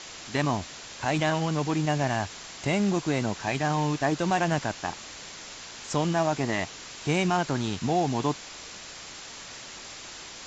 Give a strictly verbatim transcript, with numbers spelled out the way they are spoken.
でも、階段を登りながら、天国への階段を歌い止まらなかった。そんなわけで、K マートにもう戻っ